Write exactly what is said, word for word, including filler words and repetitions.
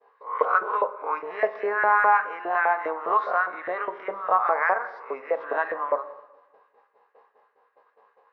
Cuando hoy día queda en la nebulosa, primero quién va a pagar, hoy día es un dato por